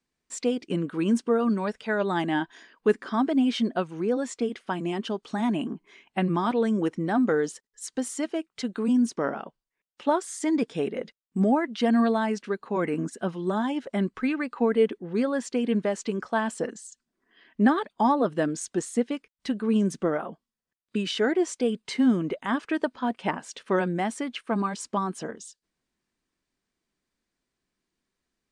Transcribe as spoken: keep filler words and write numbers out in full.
Estate in Greensboro, North Carolina, with combination of real estate financial planning and modeling with numbers specific to Greensboro, plus syndicated, more generalized recordings of live and pre-recorded real estate investing classes, not all of them specific to Greensboro. Be sure to stay tuned after the podcast for a message from our sponsors.